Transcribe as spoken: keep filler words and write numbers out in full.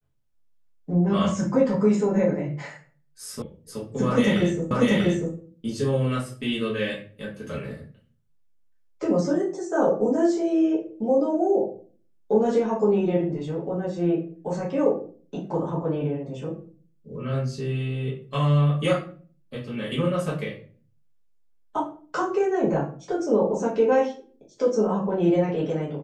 なんかすっまあ、ごい得意そうだよね。そ、そこすっはね、ごい得意そう。すっごい得意ね、そう。異常なスピードでやってたね。でもそれってさ、同じものを同じ箱に入れるんでしょ？同じお酒を一個の箱に入れるんでしょ？同じ、ああ、いや、えっとね、いろんな酒。あ、関係ないんだ。一つのお酒がひ一つの箱に入れなきゃいけないと